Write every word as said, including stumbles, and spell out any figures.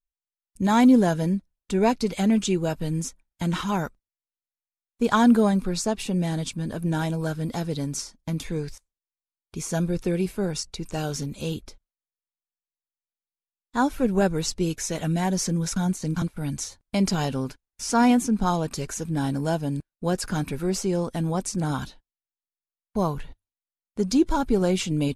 nine eleven, directed energy weapons, and HAARP. The ongoing perception management of nine eleven evidence and truth. December thirty-first, two thousand eight. Alfred Weber speaks at a Madison, Wisconsin conference entitled Science and Politics of nine eleven, What's Controversial and What's Not. Quote, "The depopulation matrix